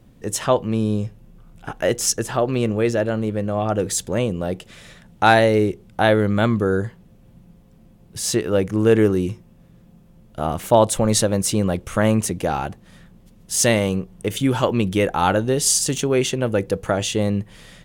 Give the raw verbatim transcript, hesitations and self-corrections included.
it's helped me. It's it's helped me in ways I don't even know how to explain. Like, I I remember, like literally, uh, fall twenty seventeen, like praying to God, saying, if you help me get out of this situation of like depression,